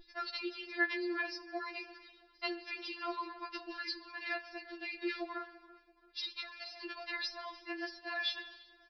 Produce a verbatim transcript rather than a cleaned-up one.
Here is warning, and thinking over what the boys would have said when they knew her. She can listen to herself in this fashion.